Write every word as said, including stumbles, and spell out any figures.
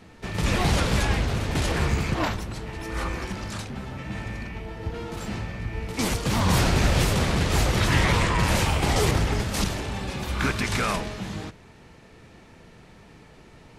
Good to go.